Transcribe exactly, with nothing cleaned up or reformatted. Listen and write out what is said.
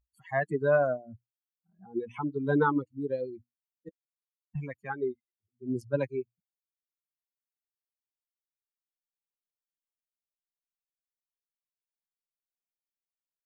في حياتي ده يعني الحمد لله نعمة كبيرة أوي. أهلك يعني بالنسبة لك إيه؟